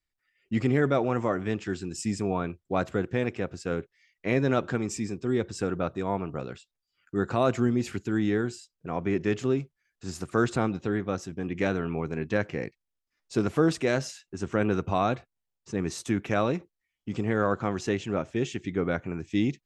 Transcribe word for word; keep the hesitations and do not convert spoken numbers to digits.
You can hear about one of our adventures in the season one Widespread Panic episode and an upcoming season three episode about the Allman Brothers. We were college roomies for three years, and albeit digitally, this is the first time the three of us have been together in more than a decade. So the first guest is a friend of the pod. His name is Stu Kelly. You can hear our conversation about fish if you go back into the feed.